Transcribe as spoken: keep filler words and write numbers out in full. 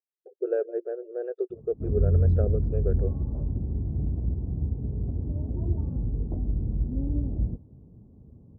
बुलाया भाई, मैंने मैंने तो तुमको अभी बुलाया ना, मैं स्टारबक्स में बैठा हूँ।